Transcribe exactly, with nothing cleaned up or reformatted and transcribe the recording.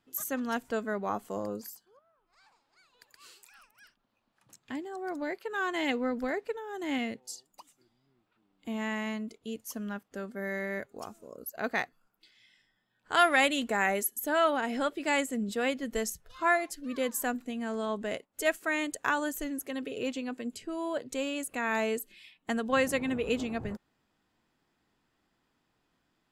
some leftover waffles. I know, we're working on it. We're working on it. And eat some leftover waffles. Okay. Alrighty, guys. So I hope you guys enjoyed this part. We did something a little bit different. Allison's going to be aging up in two days, guys. And the boys are going to be aging up in